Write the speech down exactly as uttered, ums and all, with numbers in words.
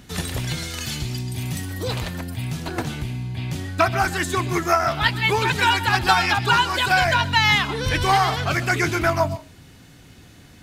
Ta place est sur le boulevard. Bouge les écrans derrière, tout le. Et toi, avec ta gueule de merde.